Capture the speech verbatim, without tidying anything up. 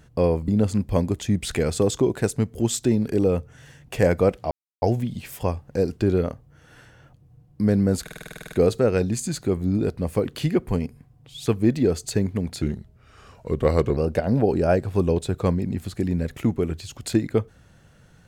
og ligner sådan en punker-type. Skal jeg så også gå og kaste med brosten, eller kan jeg godt afvige fra alt det der? Men man skal også være realistisk og vide, at når folk kigger på en, så vil de også tænke nogle ting. Og der har der været gange, hvor jeg ikke har fået lov til at komme ind i forskellige natklubber eller diskoteker,